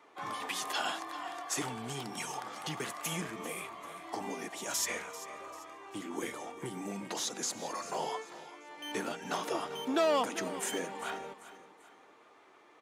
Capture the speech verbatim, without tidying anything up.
Mi vida, ser un niño, divertirme como debía ser. Y luego mi mundo se desmoronó. De la nada, no. Cayó enferma.